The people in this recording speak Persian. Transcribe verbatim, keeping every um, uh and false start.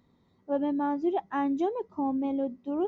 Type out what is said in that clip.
و به منظور انجام کامل و درست